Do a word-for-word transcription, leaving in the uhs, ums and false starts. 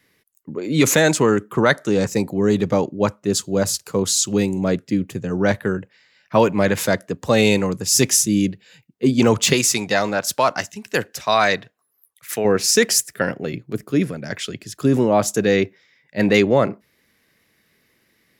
your fans were correctly, I think, worried about what this West Coast swing might do to their record, how it might affect the play-in or the sixth seed, you know, chasing down that spot. I think they're tied for sixth currently with Cleveland, actually, because Cleveland lost today and they won.